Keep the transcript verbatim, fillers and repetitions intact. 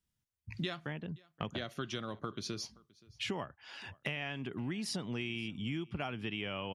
Yeah. Brandon? Okay. Yeah, for general purposes. Sure. And recently you put out a video